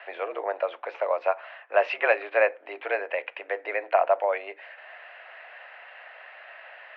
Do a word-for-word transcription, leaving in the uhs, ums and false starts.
mi sono documentato su questa cosa, la sigla di True Detective è diventata poi